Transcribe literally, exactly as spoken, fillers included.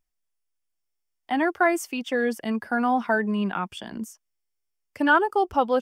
Enterprise features and kernel hardening options. Canonical published